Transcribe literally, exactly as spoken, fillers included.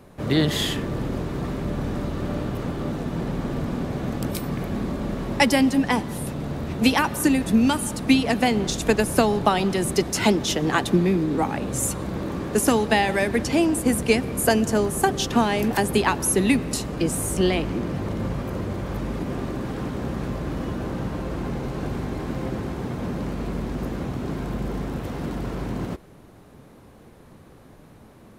Dish. Addendum F. The Absolute must be avenged for the Soulbinder's detention at Moonrise. The Soulbearer retains his gifts until such time as the Absolute is slain.